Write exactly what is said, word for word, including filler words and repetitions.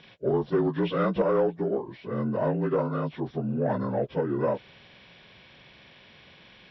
or if they were just anti-outdoors. And I only got an answer from one, and I'll tell you that.